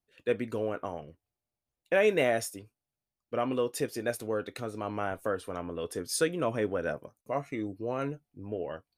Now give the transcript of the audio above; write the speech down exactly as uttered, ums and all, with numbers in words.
that be going on. It ain't nasty, but I'm a little tipsy, and that's the word that comes to my mind first when I'm a little tipsy. So, you know, hey, whatever. I'll show you one more